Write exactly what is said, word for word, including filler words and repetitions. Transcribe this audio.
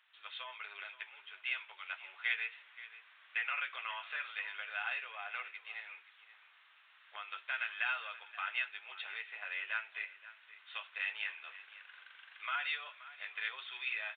los hombres durante mucho tiempo con las mujeres, de no reconocerles el verdadero valor que tienen cuando están al lado, acompañando y muchas veces adelante, sosteniendo. Mario entregó su vida